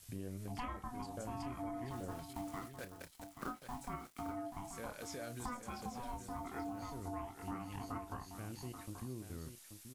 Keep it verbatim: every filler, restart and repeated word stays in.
being inspired from you know. Yeah, I see. I'm just. Yeah, I see, I'm just. Fancy computer.